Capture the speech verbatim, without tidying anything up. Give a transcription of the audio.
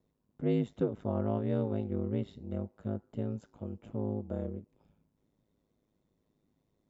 Please look for Loria when you reach Narcotics Control Bureau.